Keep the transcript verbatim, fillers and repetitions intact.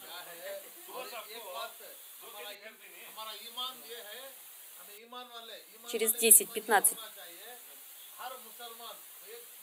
क्या है एक बात हमारा ईमान ये है, हमें ईमान वाले ईमान через десять-пятнадцать हर मुसलमान